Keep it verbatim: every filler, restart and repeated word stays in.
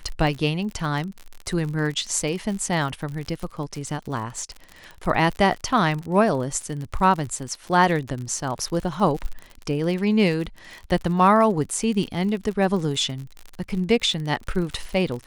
hoped by gaining time to emerge safe and sound from her difficulties at last, for at that time royalists in the provinces flattered themselves with a hope, daily renewed, that the morrow would see the end of the Revolution, a conviction that proved fatal